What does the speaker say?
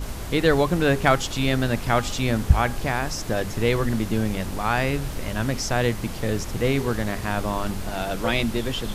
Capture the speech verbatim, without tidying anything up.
Hey there, welcome to the Couch G M and the Couch G M podcast. Uh, today we're going to be doing it live, and I'm excited because today we're going to have on uh, Ryan Divish as